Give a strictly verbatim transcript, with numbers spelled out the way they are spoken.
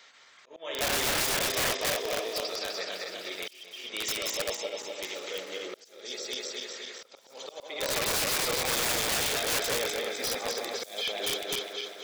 Római az ezeredik idézi a szavazatot a könyvéből részét. Most a napi